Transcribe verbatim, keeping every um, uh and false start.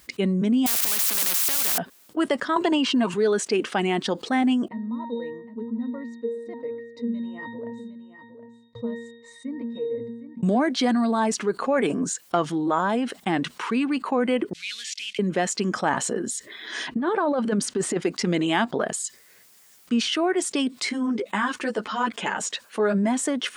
in Minneapolis, Minnesota, with a combination of real estate financial planning and modeling with numbers specific to Minneapolis, Minneapolis, plus syndicated, more generalized recordings of live and pre-recorded real estate investing classes, not all of them specific to Minneapolis. Be sure to stay tuned after the podcast for a message